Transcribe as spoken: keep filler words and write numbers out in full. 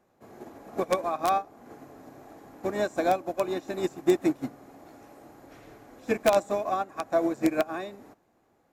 wuxuu ahaa kun iyo sagaal boqol iyo shan iyo siddeetankii shirkaasoo aan xataa wasiir ahayn